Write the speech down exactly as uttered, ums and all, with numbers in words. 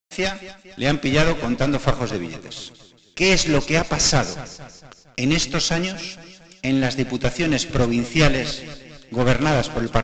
le han pillado contando fajos de billetes. ¿Qué es lo que ha pasado en estos años en las diputaciones provinciales gobernadas por el Partido